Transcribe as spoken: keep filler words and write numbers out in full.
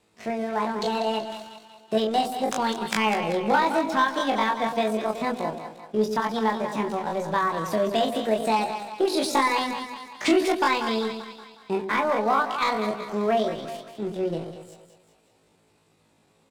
Crew, I don't get it. They missed the point entirely. He wasn't talking about the physical temple. He was talking about the temple of his body. So he basically said, here's your sign, crucify me, and I will walk out of the grave in three days.